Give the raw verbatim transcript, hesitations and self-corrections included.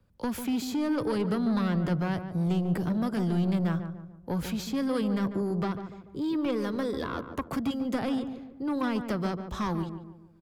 Official ꯑꯣꯏꯕ ꯃꯥꯟꯗꯕ link ꯑꯃꯒ ꯂꯣꯏꯅꯅ ꯑꯣꯐꯤꯁꯤꯌꯦꯜ ꯑꯣꯏꯅ ꯎꯕ ꯏꯃꯦꯜ ꯑꯃ ꯂꯥꯛꯄ ꯈꯨꯗꯤꯡꯗ ꯑꯩ ꯅꯨꯡꯉꯥꯏꯇꯕ ꯐꯥꯎꯏ꯫